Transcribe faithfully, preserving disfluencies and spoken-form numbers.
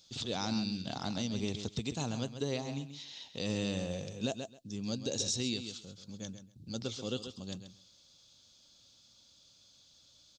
يفرق عن عن اي مجال. فانت جيت على ماده يعني آه لا دي ماده اساسيه في في مجالنا، الماده الفارقه في مجالنا.